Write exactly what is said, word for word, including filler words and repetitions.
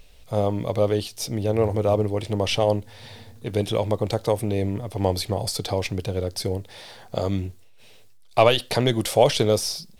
Ähm, aber wenn ich jetzt im Januar nochmal da bin, wollte ich nochmal schauen, eventuell auch mal Kontakt aufnehmen, einfach mal, um sich mal auszutauschen mit der Redaktion. Ähm, aber ich kann mir gut vorstellen, dass